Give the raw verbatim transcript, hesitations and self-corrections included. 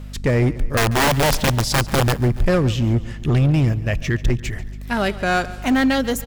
escape or move this into something that repels you, lean in. That's your teacher. I like that. And I know this